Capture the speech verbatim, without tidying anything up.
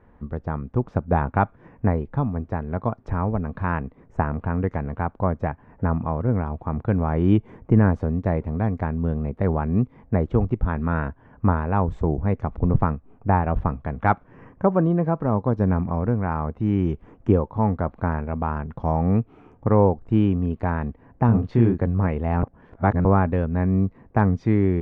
ประจำทุกสัปดาห์ครับในค่ำวันจันทร์แล้วก็เช้าวันอังคารสามครั้งด้วยกันนะครับก็จะนำเอาเรื่องราวความเคลื่อนไหวที่น่าสนใจทางด้านการเมืองในไต้หวันในช่วงที่ผ่านมามาเล่าสู่ให้กับคุณผู้ฟังได้รับฟังกันครับครับวันนี้นะครับเราก็จะนำเอาเรื่องราวที่เกี่ยวข้องกับการระบาดของโรคที่มีการตั้งชื่อกันใหม่แล้วว่ากันว่าเดิมนั้นตั้งชื่อ